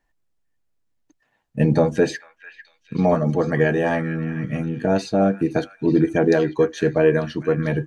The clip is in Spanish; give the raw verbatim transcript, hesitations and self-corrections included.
Entonces, bueno, pues me quedaría en, en casa, quizás utilizaría el coche para ir a un supermercado